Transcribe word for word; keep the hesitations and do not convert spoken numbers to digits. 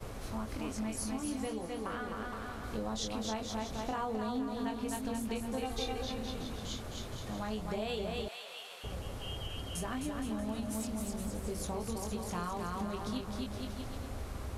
com a crise mais envelopado, eu acho que vai, vai para além da questão decorativa. Então a ideia é usar reuniões com o pessoal do hospital, com a equipe